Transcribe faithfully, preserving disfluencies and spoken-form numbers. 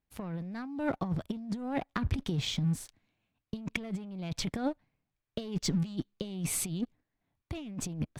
for a number of indoor applications, including electrical, H V A C, painting,